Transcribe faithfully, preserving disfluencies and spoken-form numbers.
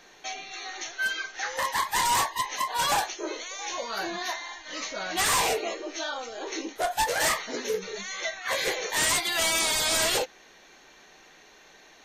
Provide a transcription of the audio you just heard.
Sorry. No, you're gonna tell them. Anyway.